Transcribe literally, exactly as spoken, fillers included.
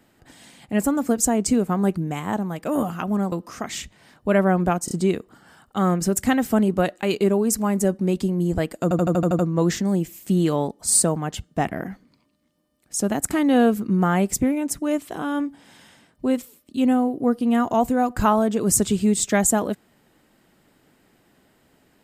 And it's on the flip side too. If I'm like mad, I'm like, oh, I want to go crush whatever I'm about to do. Um, so it's kind of funny, but I, it always winds up making me like a, a, a, emotionally feel so much better. So that's kind of my experience with, um, with, you know, working out all throughout college. It was such a huge stress outlet.